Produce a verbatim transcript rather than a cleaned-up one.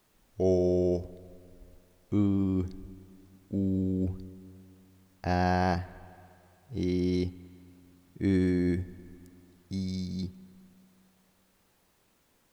O, U, O, Ä, E, Ö, I.